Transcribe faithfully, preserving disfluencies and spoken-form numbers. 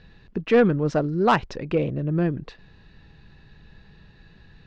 The German was alight again in a moment.